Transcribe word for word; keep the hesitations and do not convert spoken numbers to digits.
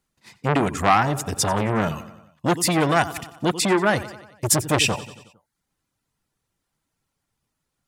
into a drive that's all your own. Look to your left. Look to your right. It's official.